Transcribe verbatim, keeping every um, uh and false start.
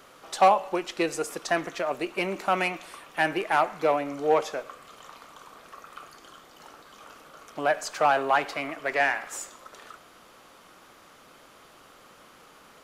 top, which gives us the temperature of the incoming and the outgoing water. Let's try lighting the gas.